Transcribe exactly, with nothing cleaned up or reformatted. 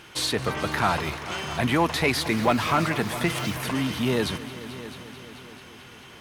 sip of Bacardi, and you're tasting one hundred fifty-three years of